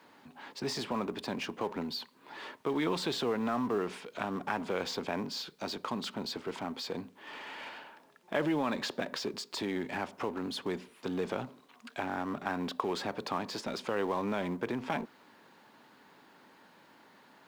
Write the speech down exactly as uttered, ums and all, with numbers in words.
So this is one of the potential problems. But we also saw a number of um, adverse events as a consequence of rifampicin. Everyone expects it to have problems with the liver um, and cause hepatitis. That's very well known. But in fact,